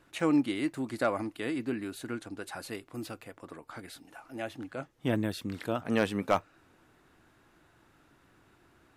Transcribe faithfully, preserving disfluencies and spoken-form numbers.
최원기 두 기자와 함께 이들 뉴스를 좀 더 자세히 분석해 보도록 하겠습니다. 안녕하십니까? 예, 안녕하십니까? 안녕하십니까?